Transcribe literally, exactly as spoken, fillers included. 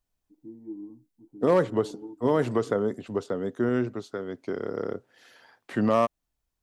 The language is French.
Ouais, ouais, je bosse, ouais, ouais, je bosse avec, je bosse avec eux, je bosse avec euh, Puma.